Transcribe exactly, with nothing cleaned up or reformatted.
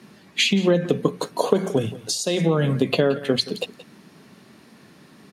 She read the book quickly, savoring the characters that